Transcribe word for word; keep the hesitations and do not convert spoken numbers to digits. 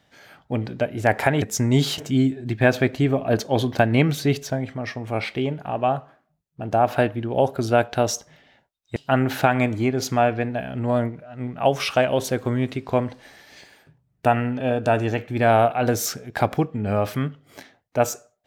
Und da, da kann ich jetzt nicht die, die Perspektive als aus Unternehmenssicht, sage ich mal, schon verstehen, aber man darf halt, wie du auch gesagt hast, anfangen, jedes Mal, wenn nur ein, ein Aufschrei aus der Community kommt, dann äh, da direkt wieder alles kaputt nerven. Das